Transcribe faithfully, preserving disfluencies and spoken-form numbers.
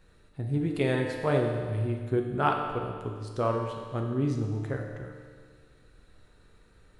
And he began explaining why he could not put up with his daughter's unreasonable character.